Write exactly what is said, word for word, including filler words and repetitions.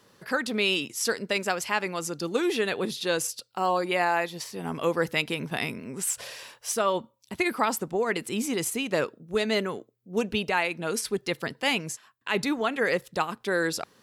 occurred to me certain things I was having was a delusion. It was just, oh yeah, I just, you know, I'm overthinking things. So I think across the board, it's easy to see that women would be diagnosed with different things. I do wonder if doctors